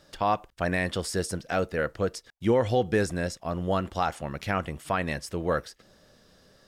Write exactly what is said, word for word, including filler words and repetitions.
top financial systems out there. It puts your whole business on one platform, accounting, finance, the works.